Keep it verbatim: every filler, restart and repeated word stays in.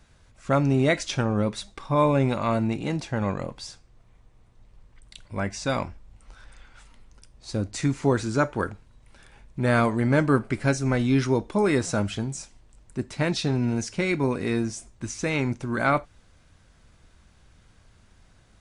from the external ropes, pulling on the internal ropes, like so. So two forces upward. Now remember, because of my usual pulley assumptions, the tension in this cable is the same throughout.